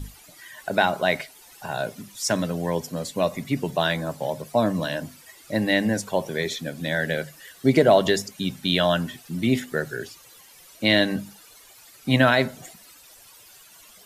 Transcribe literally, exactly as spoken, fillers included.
about like uh, some of the world's most wealthy people buying up all the farmland. And then this cultivation of narrative, we could all just eat Beyond Beef burgers. And, you know, I